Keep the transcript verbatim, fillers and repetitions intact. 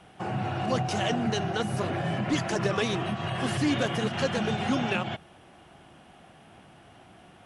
وكأن النصر بقدمين، أصيبت القدم اليمنى.